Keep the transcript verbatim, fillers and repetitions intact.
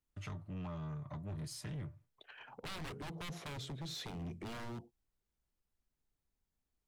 tinha alguma, algum receio? Olha, eu confesso que sim. Eu